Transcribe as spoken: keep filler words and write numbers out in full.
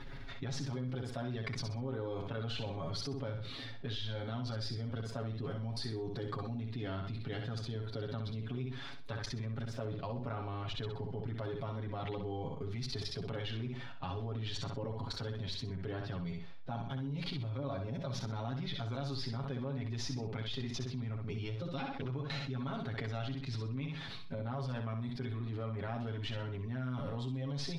Ja si to viem predstaviť, a keď som hovoril v predošlom vstupe, že naozaj si viem predstaviť tú emóciu tej komunity a tých priateľstiev, ktoré tam vznikli, tak si viem predstaviť a Oprah a Števko, po prípade pán Rybár, lebo vy ste si to prežili a hovorí, že sa po rokoch stretneš s tými priateľmi. Tam ani nechýba veľa, nie? Tam sa naladíš a zrazu si na tej vlne, kde si bol pred štyridsiatimi rokmi. Je to tak? Lebo ja mám také zážitky s ľuďmi, naozaj mám niektorých ľudí veľmi rád, verím, že oni mňa, rozumieme si,